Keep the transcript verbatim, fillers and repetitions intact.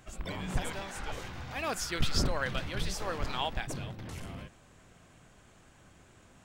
Pastel? I know it's Yoshi's Story, but Yoshi's Story wasn't all pastel.